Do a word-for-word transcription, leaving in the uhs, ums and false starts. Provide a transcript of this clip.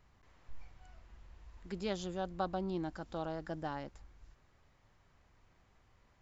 где живет баба нина которая гадает